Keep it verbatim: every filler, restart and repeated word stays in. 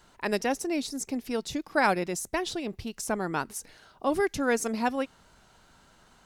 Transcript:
and the destinations can feel too crowded, especially in peak summer months. Over-tourism heavily